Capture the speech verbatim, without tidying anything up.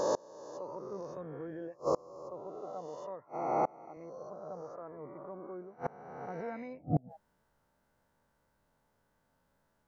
ধৰি দিলে বছৰ আমি পঁচিছটা বছৰ আমি অতিক্ৰম কৰিলোঁ। আজি আমি